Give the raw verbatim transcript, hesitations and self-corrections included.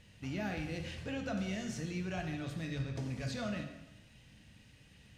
y aire, pero también se libran en los medios de comunicación.